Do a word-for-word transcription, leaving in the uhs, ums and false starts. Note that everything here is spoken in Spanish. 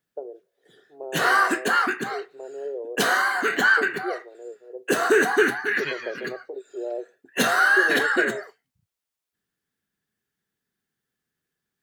también mano, mano de obra, policías, mano de obra, entonces, sí, sí, sí. Policías,